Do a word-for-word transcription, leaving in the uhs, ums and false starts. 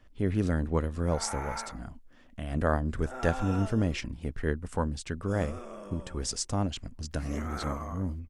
Here he learned whatever else there was to know, and, armed with definite information, he appeared before Mister Gray, who, to his astonishment, was dining in his own room.